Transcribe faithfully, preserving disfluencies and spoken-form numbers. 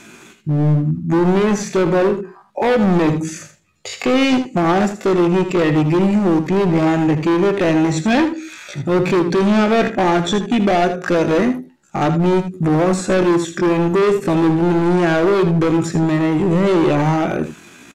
Women's double और mix. ठीक है, पांच तरह की कैटेगरी होती है, ध्यान रखिएगा टेनिस में। ओके, तो यहाँ पर पांचों की बात कर रहे हैं। अभी बहुत सारे स्टूडेंट को समझ में नहीं आया, वो एकदम से मैंने जो है यहाँ